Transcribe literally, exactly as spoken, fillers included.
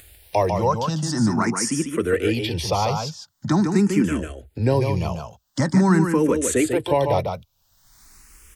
Are your kids in the right seat for their age and size? Don't think you know. Know you know. Get more info at safer car dot com.